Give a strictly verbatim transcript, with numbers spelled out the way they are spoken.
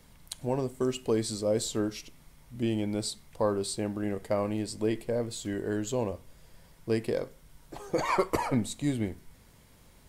One of the first places I searched, being in this part of San Bernardino County, is Lake Havasu, Arizona. Lake Hav excuse me.